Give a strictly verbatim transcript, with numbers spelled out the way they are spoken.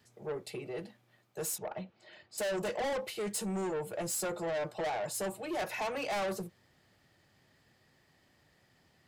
rotated this way. So they all appear to move and circle around Polaris. So if we have how many hours of